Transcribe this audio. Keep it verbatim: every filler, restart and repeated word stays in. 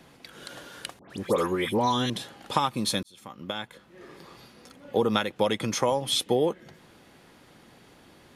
You've got a rear blind, parking sensors front and back, automatic body control, sport.